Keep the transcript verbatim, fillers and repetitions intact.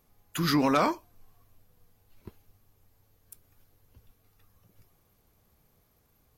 Toujours là?